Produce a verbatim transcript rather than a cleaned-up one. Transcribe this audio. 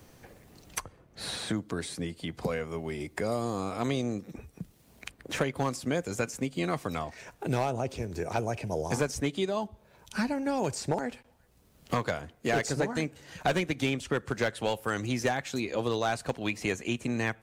Super sneaky play of the week. Uh, I mean, Traquan Smith, is that sneaky enough or no? No, I like him, dude. I like him a lot. Is that sneaky, though? I don't know. It's smart. Okay. Yeah, because I think I think the game script projects well for him. He's actually, over the last couple weeks, he has eighteen and a half